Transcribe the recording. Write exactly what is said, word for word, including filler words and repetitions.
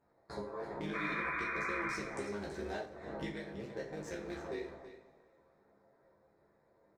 Y lo digo porque este es un sistema nacional que me permite hacer este